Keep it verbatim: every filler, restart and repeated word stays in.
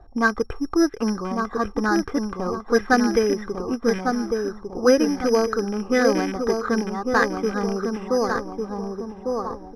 Now the people of England had been on tiptoe for some days with eagerness, waiting to welcome the heroine of the Crimea back to her native shore.